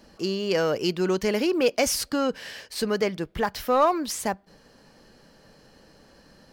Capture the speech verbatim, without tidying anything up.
et, euh, et de l'hôtellerie. Mais est-ce que ce modèle de plateforme, ça